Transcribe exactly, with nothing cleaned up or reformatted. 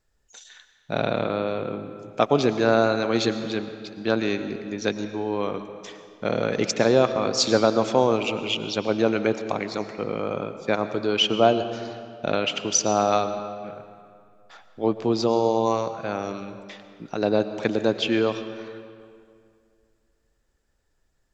Euh, Par contre, j'aime bien, oui, j'aime, j'aime, j'aime bien les, les- les animaux euh, euh, extérieurs. Euh, Si j'avais un enfant, je- je- j'aimerais bien le mettre, par exemple, euh, faire un peu de cheval. Euh, je trouve ça reposant, euh, à la, nat- près de la nature.